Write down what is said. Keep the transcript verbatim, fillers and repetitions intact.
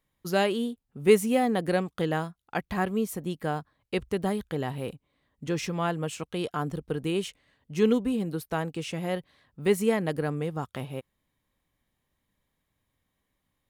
اوزائی ویزیا نگرم قلعہ اٹھارہویں صدی کا ابتدائی قلعہ ہے جو شمال مشرقی آندھرا پردیش، جنوبی ہندوستان کے شہر ویزیا نگرم میں واقع ہے۔